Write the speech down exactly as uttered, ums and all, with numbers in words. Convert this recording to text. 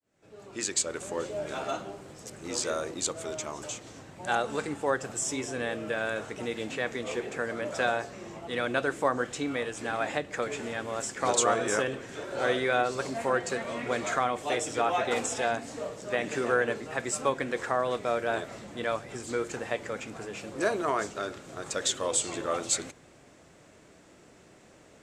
He's excited for it. He's, uh, he's up for the challenge. Uh, looking forward to the season and uh, the Canadian Championship tournament. Uh, you know, another former teammate is now a head coach in the M L S, Carl That's Robinson. Right, yeah. Are you uh, looking forward to when Toronto faces off against uh, Vancouver? And have you, have you spoken to Carl about uh, you know, his move to the head coaching position? Yeah, no, I, I, I texted Carl as soon as he got it and said,